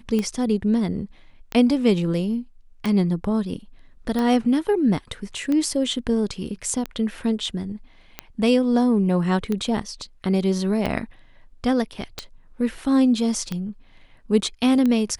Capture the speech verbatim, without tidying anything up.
carefully studied men, individually and in the body, but I have never met with true sociability except in Frenchmen. They alone know how to jest, and it is rare, delicate, refined jesting, which animates